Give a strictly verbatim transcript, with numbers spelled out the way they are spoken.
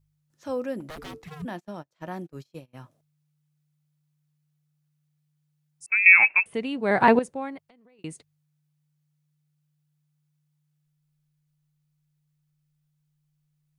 서울은 내가 태어나서 자란 도시예요. City where I was born and raised.